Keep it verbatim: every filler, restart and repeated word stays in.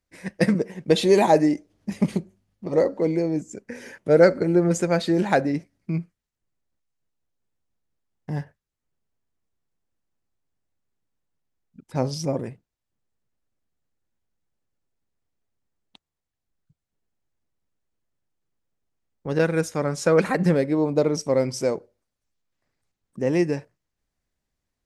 بشيل الحديد. بروح كل يوم الس... بروح كل يوم الصبح اشيل الحديد. بتهزري؟ مدرس فرنساوي لحد ما يجيبوا مدرس فرنساوي؟ ده ليه ده؟